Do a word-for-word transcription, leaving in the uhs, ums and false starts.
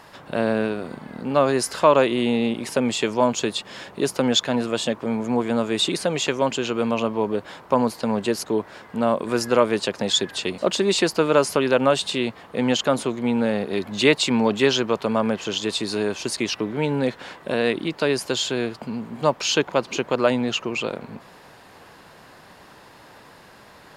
no, jest chore i, i chcemy się włączyć. Jest to mieszkaniec właśnie, jak mówię, Nowej Wsi i chcemy się włączyć, żeby można byłoby pomóc temu dziecku no, wyzdrowieć jak najszybciej. Oczywiście jest to wyraz solidarności mieszkańców gminy, dzieci, młodzieży, bo to mamy przecież dzieci ze wszystkich szkół gminnych i to jest też no, przykład, przykład dla innych szkół, że